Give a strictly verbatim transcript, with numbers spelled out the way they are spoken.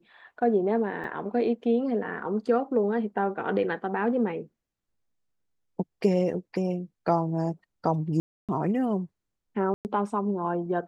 Có gì nếu mà ổng có ý kiến hay là ổng chốt luôn á thì tao gọi điện lại tao báo với mày. Ok, ok. Còn à, còn gì hỏi nữa không? Không, tao xong rồi, giờ